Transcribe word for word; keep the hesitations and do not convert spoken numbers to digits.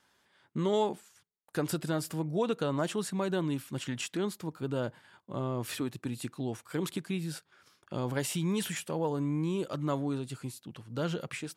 Но в конце тринадцатого года, когда начался Майдан, и в начале четырнадцатого, когда э, все это перетекло в крымский кризис, э, в России не существовало ни одного из этих институтов, даже общественного